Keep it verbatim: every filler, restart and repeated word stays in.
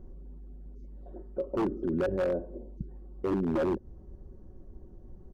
فقلت لها إن